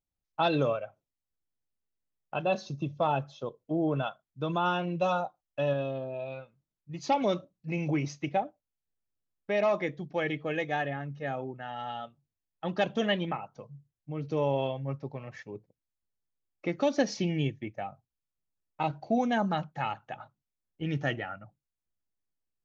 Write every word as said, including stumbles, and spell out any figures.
Allora, adesso ti faccio una domanda, eh, diciamo linguistica, però che tu puoi ricollegare anche a una- a un cartone animato molto, molto conosciuto. Che cosa significa Hakuna Matata in italiano?